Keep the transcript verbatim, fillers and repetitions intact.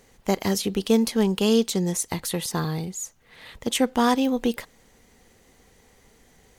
that as you begin to engage in this exercise, that your body will become